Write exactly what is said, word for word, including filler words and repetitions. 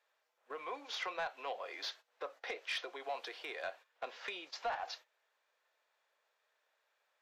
removes from that noise the pitch that we want to hear and feeds that